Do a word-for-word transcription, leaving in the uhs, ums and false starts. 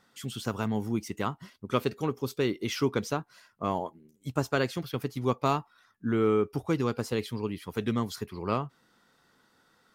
que ce soit vraiment vous, et cetera. Donc là, en fait, quand le prospect est chaud comme ça, alors, il passe pas à l'action parce qu'en fait, il voit pas le pourquoi il devrait passer à l'action aujourd'hui. Parce qu'en fait, demain, vous serez toujours là.